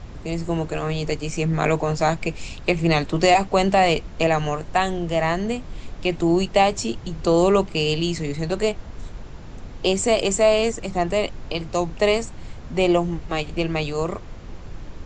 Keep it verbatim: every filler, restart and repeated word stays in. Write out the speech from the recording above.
Tienes como que no, Itachi sí es malo con Sasuke. Y al final tú te das cuenta de el amor tan grande que tuvo Itachi y todo lo que él hizo. Yo siento que ese, ese es, está entre el top tres de los, may- del mayor